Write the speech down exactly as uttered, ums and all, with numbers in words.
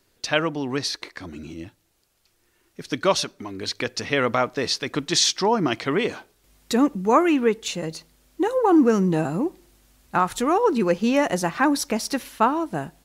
Terrible risk coming here. If the gossip mongers get to hear about this, they could destroy my career. Don't worry, Richard. No one will know. After all, you were here as a house guest of Father.